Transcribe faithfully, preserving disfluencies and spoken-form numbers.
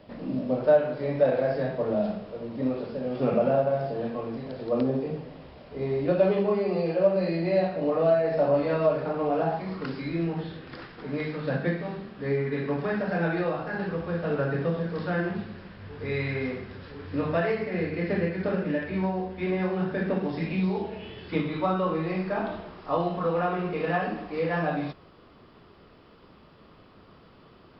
Buenas tardes, Presidenta. Gracias por la, permitirnos hacer el uso de la palabra, señor congresista, igualmente. Eh, yo también voy en el orden de ideas, como lo ha desarrollado Alejandro Velázquez. Coincidimos en estos aspectos. De, de propuestas, han habido bastantes propuestas durante todos estos años. Eh, nos parece que ese decreto legislativo tiene un aspecto positivo, siempre y cuando obedezca a un programa integral que era la visión